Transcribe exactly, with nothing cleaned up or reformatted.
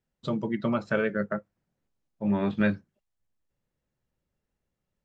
un poquito más tarde que acá, como dos meses.